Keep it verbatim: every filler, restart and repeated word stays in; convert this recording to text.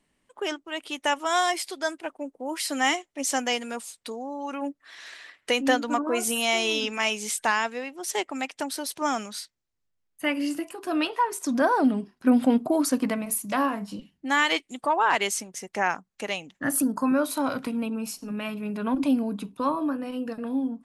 Tranquilo por aqui. Tava estudando para concurso, né? Pensando aí no meu futuro, tentando uma coisinha Nossa, aí mais estável. E você, como é que estão os seus planos? você acredita que eu também estava estudando para um concurso aqui da minha cidade? Na área, em qual área assim que você tá querendo? Assim, como eu só eu terminei meu ensino médio, ainda não tenho o diploma, né? Ainda não,